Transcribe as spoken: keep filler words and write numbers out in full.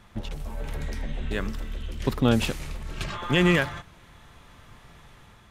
Wiem. Potknąłem się. Nie, nie, nie.